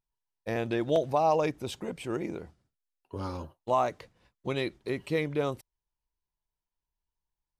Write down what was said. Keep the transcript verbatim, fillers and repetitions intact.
and it won't violate the scripture either. Wow. Like when it, it came down